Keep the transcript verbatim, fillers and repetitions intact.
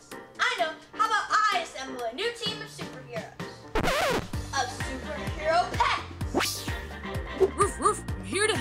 I know, how about I assemble a new team of superheroes? Of superhero pets! Woof woof, I'm here to